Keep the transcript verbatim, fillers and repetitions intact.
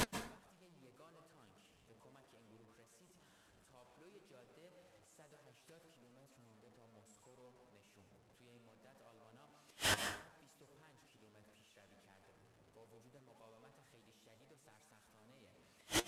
وقتی که یگان تانک به کمک این گروه رسید، تابلوی جاده صد و هشتاد کیلومتر مونده تا مسکو رو نشون بود. توی این مدت آلمانا بیست و پنج کیلومتر پیشروی کرده بود. با وجود مقاومت خیلی شدید و سرسختانه